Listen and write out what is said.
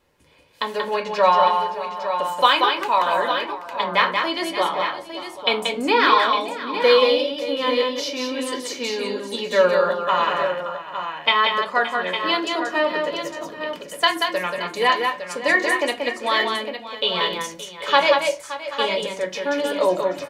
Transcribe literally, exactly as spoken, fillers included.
And they're going to draw the final card and that plate as well. And now they can choose to either uh, add the card from their hand to a pile, but that doesn't really make sense. They're not going to do that. So they're just going to pick one and cut it, and if their turn is over,